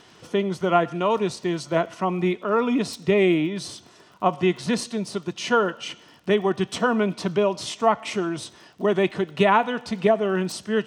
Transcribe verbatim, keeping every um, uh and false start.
things that I've noticed is that from the earliest days of the existence of the church, they were determined to build structures where they could gather together in spiritual